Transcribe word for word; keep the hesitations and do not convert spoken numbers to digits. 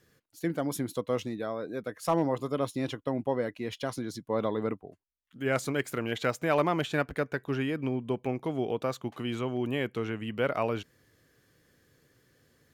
S tým tam musím stotožniť, ale je, tak Samo možno teraz niečo k tomu povie, aký je šťastný, že si povedal Liverpool. Ja som extrémne šťastný, ale mám ešte napríklad takú, že jednu doplnkovú otázku kvízovú, nie je to, že výber, ale